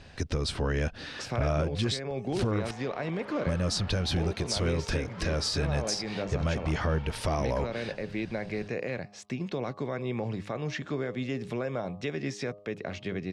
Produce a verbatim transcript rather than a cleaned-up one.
get those for you. Uh, just for, I know sometimes we look at soil te- tests and it's, it might be hard to follow. McLaren F one G T R. S týmto lakovaním mohli fanúšikovia vidieť v Le Mans deväťdesiatpäť až deväťdesiatosem